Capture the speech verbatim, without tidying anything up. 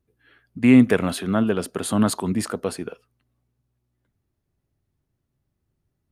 Día Internacional de las Personas con Discapacidad.